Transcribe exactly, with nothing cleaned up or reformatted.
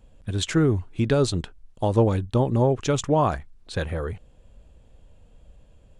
"It is true, he doesn't, although I don't know just why," said Harry.